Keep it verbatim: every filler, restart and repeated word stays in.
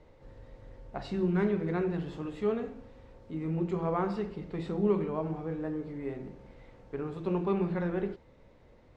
Ha sido un año de grandes resoluciones y de muchos avances que estoy seguro que lo vamos a ver el año que viene. Pero nosotros no podemos dejar de ver